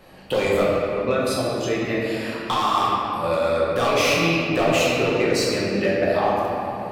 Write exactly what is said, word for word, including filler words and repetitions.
To je velký problém samozřejmě. A e, další, další krok je ve směru D P H.